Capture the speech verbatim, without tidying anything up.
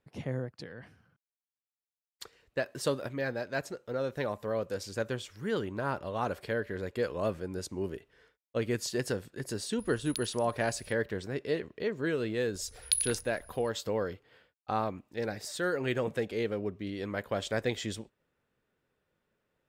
character. That so man, that that's another thing I'll throw at this is that there's really not a lot of characters that get love in this movie. Like it's it's a it's a super super small cast of characters, and they, it it really is just that core story. Um, and I certainly don't think Ava would be in my question. I think she's